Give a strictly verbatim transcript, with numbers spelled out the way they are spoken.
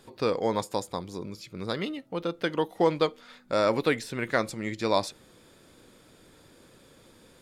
Вот он остался там ну, типа, на замене, вот этот игрок Honda. В итоге с американцем у них дела